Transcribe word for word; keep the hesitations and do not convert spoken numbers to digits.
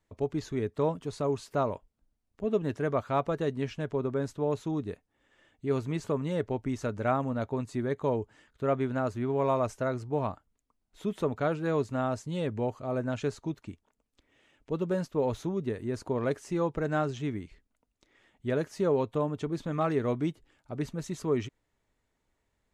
a popisuje to, čo sa už stalo. Podobne treba chápať aj dnešné podobenstvo o súde. Jeho zmyslom nie je popísať drámu na konci vekov, ktorá by v nás vyvolala strach z Boha. Sudcom každého z nás nie je Boh, ale naše skutky. Podobenstvo o súde je skôr lekciou pre nás živých. Je lekciou o tom, čo by sme mali robiť, aby sme si svoj život